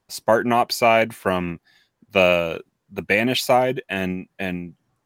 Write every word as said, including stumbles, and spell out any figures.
Spartan Ops side from the the Banish side, and and